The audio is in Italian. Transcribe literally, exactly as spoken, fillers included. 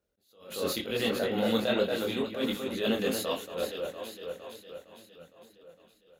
Si presenta come un modello di sviluppo e diffusione del software.